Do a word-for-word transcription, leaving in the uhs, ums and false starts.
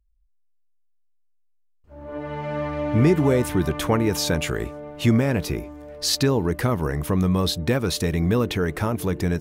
Midway through the twentieth century, humanity, still recovering from the most devastating military conflict in its